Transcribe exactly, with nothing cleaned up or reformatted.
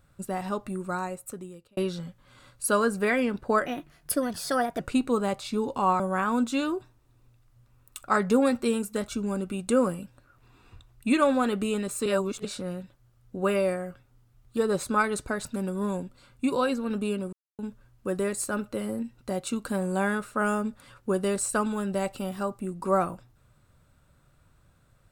that help you rise to the occasion. So it's very important to ensure that the people that you are around you are doing things that you want to be doing. You don't want to be in a situation where you're the smartest person in the room. You always want to be in a room where there's something that you can learn from, where there's someone that can help you grow.